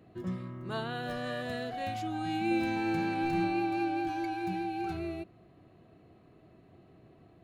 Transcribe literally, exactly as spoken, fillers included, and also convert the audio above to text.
me réjouis.